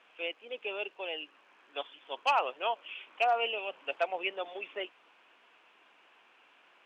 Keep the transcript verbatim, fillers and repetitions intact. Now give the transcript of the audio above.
que tiene que ver con el, los hisopados, ¿no? Cada vez lo, lo estamos viendo muy seguido.